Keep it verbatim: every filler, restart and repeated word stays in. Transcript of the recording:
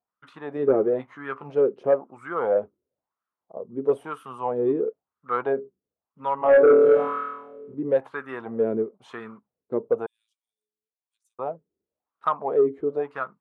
ultiyle değil abi. E Q yapınca çar uzuyor ya. Abi bir basıyorsun Zonya'yı böyle normalde bir metre diyelim yani şeyin kapladığı. Tam o E Q'dayken